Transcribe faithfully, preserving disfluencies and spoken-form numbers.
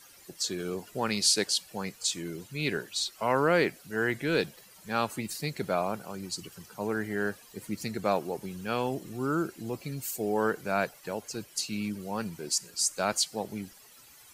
to twenty-six point two meters. All right, very good. Now if we think about, I'll use a different color here, if we think about what we know, we're looking for that delta T one business. That's what we